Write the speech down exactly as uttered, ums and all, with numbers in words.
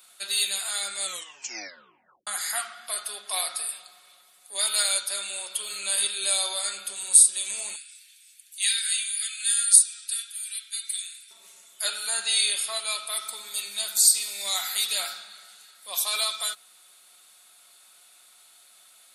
الذين آمنوا حق تقاته ولا تموتن إلا وأنتم مسلمون يا أيها الناس اتقوا ربكم الذي خلقكم من نفس واحدة وخلق